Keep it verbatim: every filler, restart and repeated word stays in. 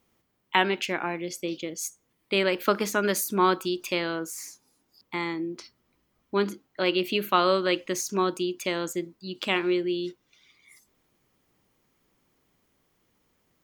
amateur artists, they just, they like focus on the small details, and once, like if you follow like the small details, it, you can't really